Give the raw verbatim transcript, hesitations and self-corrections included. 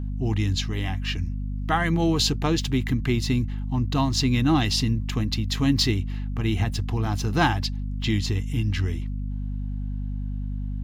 audience reaction. Barrymore was supposed to be competing on Dancing in Ice in twenty twenty, but he had to pull out of that due to injury.